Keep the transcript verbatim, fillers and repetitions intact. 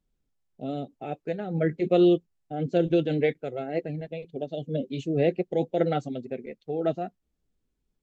अ, आपके ना multiple answer जो जनरेट कर रहा है, कहीं ना कहीं थोड़ा सा उसमें इशू है कि प्रॉपर ना समझ करके थोड़ा सा